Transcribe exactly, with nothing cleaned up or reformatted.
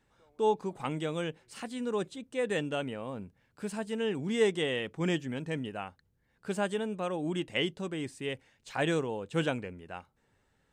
또 그 광경을 사진으로 찍게 된다면 그 사진을 우리에게 보내주면 됩니다. 그 사진은 바로 우리 데이터베이스에 자료로 저장됩니다.